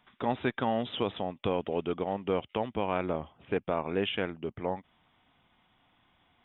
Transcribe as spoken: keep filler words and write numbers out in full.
conséquence, soixante ordres de grandeur temporelle séparent l'échelle de Planck.